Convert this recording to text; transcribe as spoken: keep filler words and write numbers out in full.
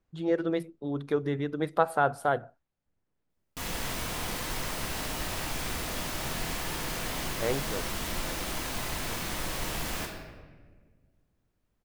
dinheiro do mês, o que eu devia do mês passado, sabe? É, então.